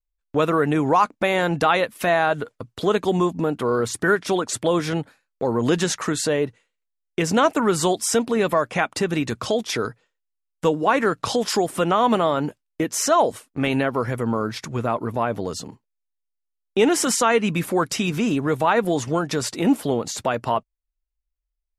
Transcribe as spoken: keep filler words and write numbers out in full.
Whether a new rock band, diet fad, a political movement, or a spiritual explosion, or religious crusade, is not the result simply of our captivity to culture. The wider cultural phenomenon itself may never have emerged without revivalism. In a society before T V, revivals weren't just influenced by pop